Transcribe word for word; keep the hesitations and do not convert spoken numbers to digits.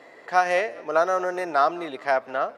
لکھا ہے مولانا انہوں نے نام نہیں لکھا ہے اپنا,